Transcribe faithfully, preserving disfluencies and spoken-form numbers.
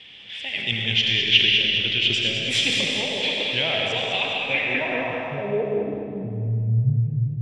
In mir schlägt ein britisches Herz. Ja, so.